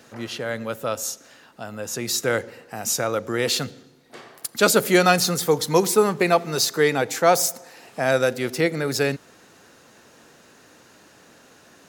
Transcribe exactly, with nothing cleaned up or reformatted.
you sharing with us on this Easter uh, celebration. Just a few announcements, folks. Most of them have been up on the screen. I trust uh, that you've taken those in.